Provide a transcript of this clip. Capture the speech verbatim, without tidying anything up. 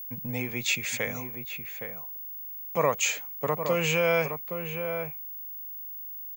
největší fail. Největší fail. Proč? Protože, Protože